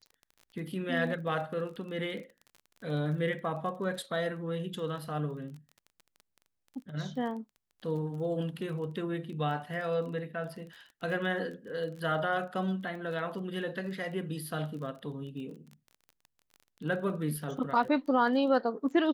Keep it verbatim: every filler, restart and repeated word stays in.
क्योंकि मैं हम्म। अगर बात करूँ तो मेरे अ, मेरे पापा को एक्सपायर हुए ही चौदह साल हो गए, है ना। अच्छा। तो वो उनके होते हुए की बात है, और मेरे ख्याल से अगर मैं अ, ज्यादा कम टाइम लगा रहा हूँ तो मुझे लगता है कि शायद ये बीस साल की बात तो हो ही गई होगी, लगभग बीस साल तो पुरानी। काफी पुरानी बात हो फिर।